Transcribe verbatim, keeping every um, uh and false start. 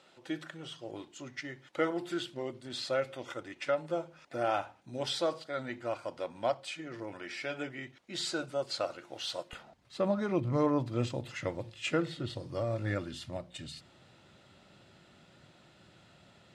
თითქმის ყოველ წუთში ფეხბურთის მოედნის საერთო ხედი ჩამდა და მოსაწყენი გახადა მატჩი, რომლის შედეგი ისედაც არ იყო სათუ. სამაგიეროდ მეორე დღეს ოთხშაბათს ჩელსისა და რეალის მატჩის